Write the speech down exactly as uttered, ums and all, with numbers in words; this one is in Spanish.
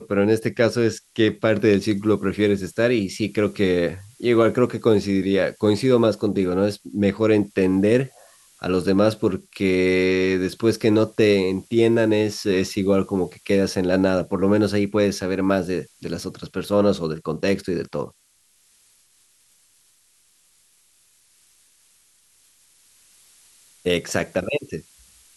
pero en este caso es qué parte del círculo prefieres estar y sí creo que, igual creo que coincidiría, coincido más contigo, ¿no? Es mejor entender a los demás porque después que no te entiendan es, es igual como que quedas en la nada, por lo menos ahí puedes saber más de, de las otras personas o del contexto y de todo. Exactamente.